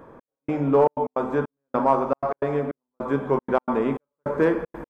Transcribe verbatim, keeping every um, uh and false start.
तीन लोग मस्जिद में नमाज अदा करेंगे, मस्जिद को विदा नहीं कर सकते।